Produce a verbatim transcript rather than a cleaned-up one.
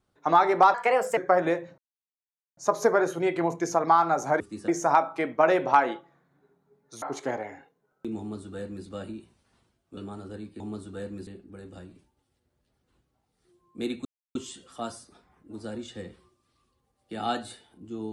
हम आगे बात करें उससे पहले सबसे पहले सुनिए कि मुफ्ती सलमान अजहरी साहब के बड़े भाई कुछ कह रहे हैं। मोहम्मद जुबैर मिसबाही सलमान अजहरी के मोहम्मद जुबैर में से बड़े भाई, मेरी कुछ खास गुजारिश है कि आज जो